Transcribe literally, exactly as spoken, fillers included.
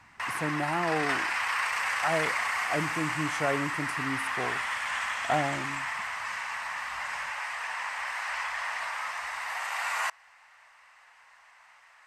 So now I, I'm thinking, should I even continue school? Um,